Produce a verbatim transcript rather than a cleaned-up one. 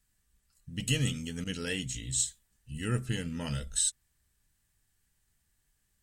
Beginning in the Middle Ages, European monarchs